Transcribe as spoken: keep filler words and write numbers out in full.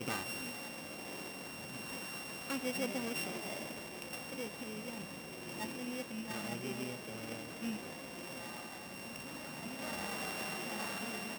ได้啊，这这这我写的，这个可以用，但是越听到越越越嗯。